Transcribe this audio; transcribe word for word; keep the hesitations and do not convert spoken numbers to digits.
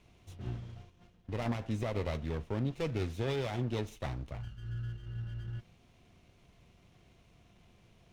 Dramatizare radiofonică de Zoe Angel Stanta.